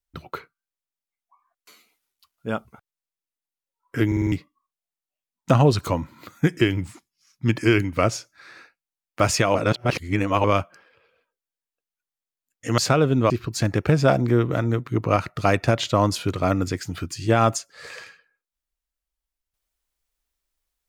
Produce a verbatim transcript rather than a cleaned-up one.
Druck. Ja. Irgendwie nach Hause kommen. Irgend, mit irgendwas. Was ja auch das gegeben, aber Emma Sullivan war achtzig Prozent der Pässe ange, angebracht, drei Touchdowns für dreihundertsechsundvierzig Yards.